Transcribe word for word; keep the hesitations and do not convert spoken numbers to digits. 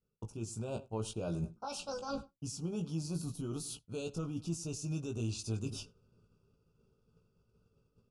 Podcast'ine hoş geldin. Hoş buldum. İsmini gizli tutuyoruz ve tabii ki sesini de değiştirdik.